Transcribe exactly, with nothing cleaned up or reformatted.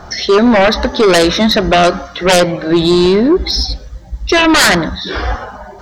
Hear more speculations about trade views? Germanus.